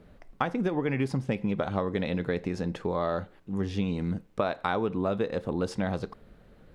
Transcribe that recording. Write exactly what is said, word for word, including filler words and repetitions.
I think that we're going to do some thinking about how we're going to integrate these into our regime, but I would love it if a listener has a